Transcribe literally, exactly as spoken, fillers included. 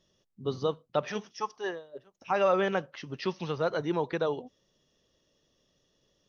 بالظبط. طب شفت شفت شفت حاجه بقى، بما انك بتشوف مسلسلات قديمه وكده و...